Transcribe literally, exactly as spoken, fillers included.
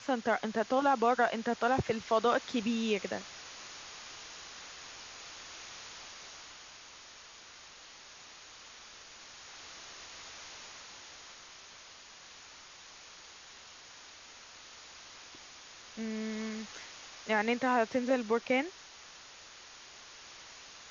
اصلا انت انت طالع بره، انت طالع في الفضاء الكبير ده. امم يعني انت هتنزل البركان؟